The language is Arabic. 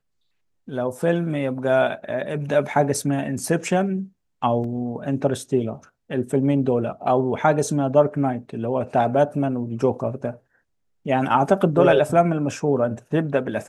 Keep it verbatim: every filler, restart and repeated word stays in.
لو فيلم يبقى آه، ابدأ بحاجة اسمها انسبشن او انترستيلر، الفيلمين دول، او حاجة اسمها دارك نايت اللي هو بتاع باتمان والجوكر ده. يعني اعتقد دول الافلام المشهورة، انت تبدأ بالافلام